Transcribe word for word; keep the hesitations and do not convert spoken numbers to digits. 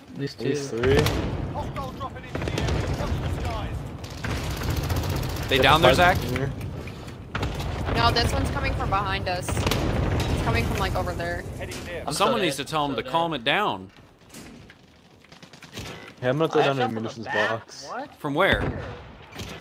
These two. These three. They down there, Zach? No, this one's coming from behind us. It's coming from like over there. Someone needs to tell him to calm it down. Yeah, I'm gonna throw down a munitions box. What? From where?